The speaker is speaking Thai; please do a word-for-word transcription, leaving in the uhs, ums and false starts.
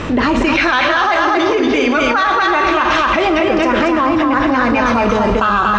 ได้สิคะได้ยินดีมากๆนะคะถ้าอย่างนั้นจะให้น้องพนักงานเนี่ยคอยเดินตาม